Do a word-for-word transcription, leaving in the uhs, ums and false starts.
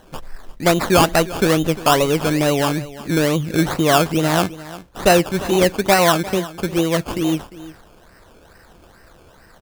when she had like two hundred followers and no one knew who she was, you know. So to see her to go on to, to do what she's